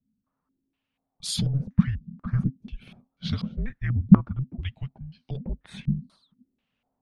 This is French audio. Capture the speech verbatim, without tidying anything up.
Son esprit, très actif, cherchait et regardait de tous les côtés, en toute science.